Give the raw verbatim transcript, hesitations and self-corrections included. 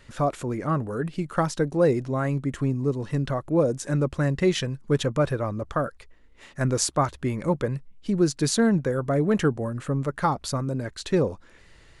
Thoughtfully onward, he crossed a glade lying between Little Hintock Woods and the plantation which abutted on the park, and the spot being open, he was discerned there by Winterbourne from the copse on the next hill.